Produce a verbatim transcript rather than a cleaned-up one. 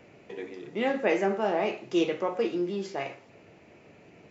you know for example right okay the proper English like